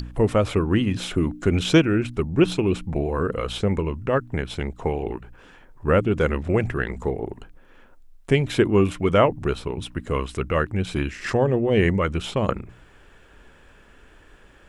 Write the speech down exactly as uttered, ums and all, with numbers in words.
Professor Rees, who considers the bristleless boar a symbol of darkness and cold, rather than of wintering cold, thinks it was without bristles because the darkness is shorn away by the sun.